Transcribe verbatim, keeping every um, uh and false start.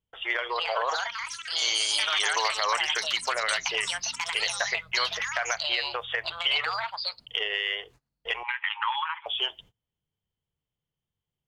recibir al gobernador y, y el gobernador y su equipo, la verdad que en esta gestión se están haciendo sentir eh, en, en obras, ¿no es cierto?